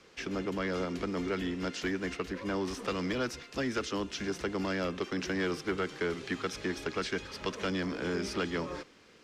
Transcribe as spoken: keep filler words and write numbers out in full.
siódmego maja będą grali mecz jednej czwartej finału ze Stalą Mielec, no i zaczną od trzydziestego maja dokończenie rozgrywek piłkarskiej Ekstraklasie spotkaniem z Legią.